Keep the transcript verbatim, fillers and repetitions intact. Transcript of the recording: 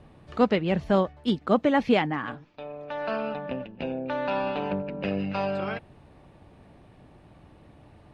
COPE Bierzo y COPE Laciana.